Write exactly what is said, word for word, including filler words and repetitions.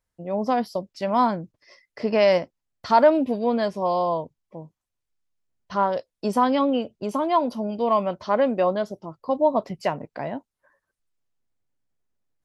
용서할 수 없지만 그게 다른 부분에서 뭐 다 이상형이 이상형 정도라면 다른 면에서 다 커버가 되지 않을까요?